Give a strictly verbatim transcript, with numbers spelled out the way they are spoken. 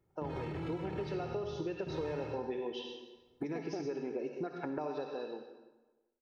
हूँ भाई, दो घंटे चलाता हूँ और सुबह तक सोया रहता हूँ बेहोश, बिना किसी गर्मी का। इतना ठंडा हो जाता है रूम।